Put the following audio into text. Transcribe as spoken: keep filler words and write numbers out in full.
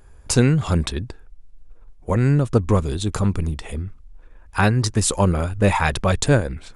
Martin hunted. One of the brothers accompanied him, and this honor they had by turns.